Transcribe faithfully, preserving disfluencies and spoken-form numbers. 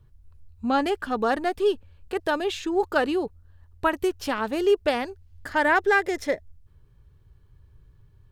મને ખબર નથી કે તમે શું કર્યું પણ તે ચાવેલી પેન ખરાબ લાગે છે.